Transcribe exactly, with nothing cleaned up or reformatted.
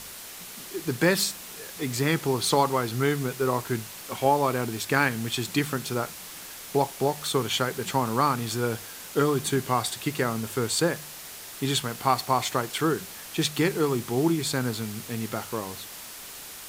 the best example of sideways movement that I could highlight out of this game, which is different to that block-block sort of shape they're trying to run, is the early two pass to Kiko in the first set. He just went pass, pass straight through. Just get early ball to your centres and, and your back rows.